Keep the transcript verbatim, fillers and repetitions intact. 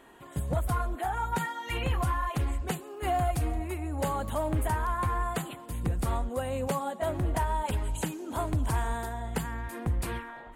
我放个万里外，明月与我同在，远方为我等待，心澎湃。